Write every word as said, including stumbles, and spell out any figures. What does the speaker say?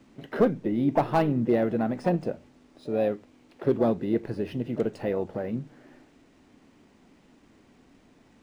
could be behind the aerodynamic centre. So there could well be a position, if you've got a tailplane,